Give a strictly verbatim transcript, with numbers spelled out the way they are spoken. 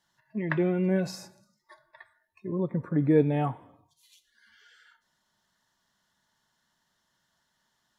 and you're doing this. Okay, we're looking pretty good now.